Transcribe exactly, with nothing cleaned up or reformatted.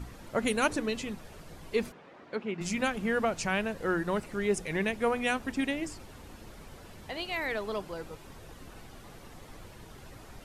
Okay, not to mention, if... Okay, did you not hear about China or North Korea's internet going down for two days? I think I heard a little blurb of